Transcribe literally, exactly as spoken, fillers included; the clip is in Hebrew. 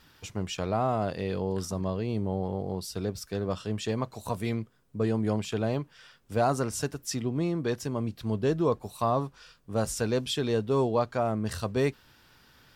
ראש ממשלה או זמרים או סלבס כאלה ואחרים שהם הכוכבים ביום יום שלהם, ואז על סט הצילומים בעצם המתמודד הוא הכוכב והסלב שלידו הוא רק המחבק.